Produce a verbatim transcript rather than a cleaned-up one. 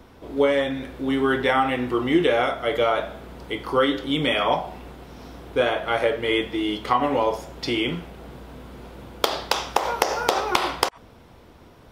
When we were down in Bermuda, I got a great email that I had made the Commonwealth team